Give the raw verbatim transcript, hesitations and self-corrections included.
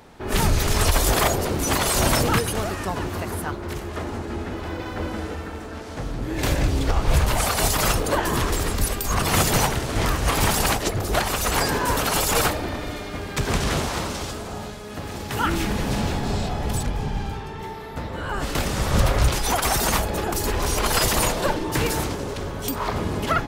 J'ai besoin de temps pour faire ça.